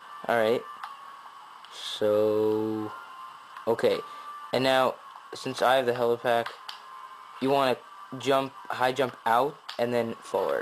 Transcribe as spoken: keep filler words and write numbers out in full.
Alright. So... Okay. And now, since I have the helipack, you want to jump, high jump out, and then forward.